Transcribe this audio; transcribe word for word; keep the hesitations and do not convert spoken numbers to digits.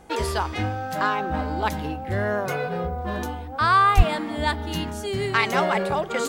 I'm a lucky girl. I am lucky too. I know, I told you